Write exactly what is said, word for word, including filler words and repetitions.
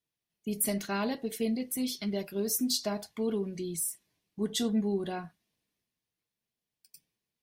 Die Zentrale befindet sich in der größten Stadt Burundis, Bujumbura.